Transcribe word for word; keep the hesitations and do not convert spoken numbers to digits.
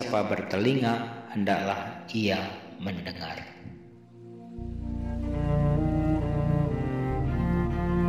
siapa bertelinga, hendaklah ia mendengar.